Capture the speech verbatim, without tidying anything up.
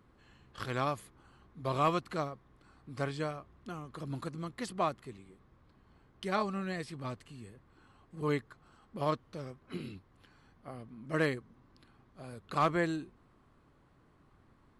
खिलाफ बगावत का दर्जा का मुकदमा किस बात के लिए, क्या उन्होंने ऐसी बात की है? वो एक बहुत बड़े काबिल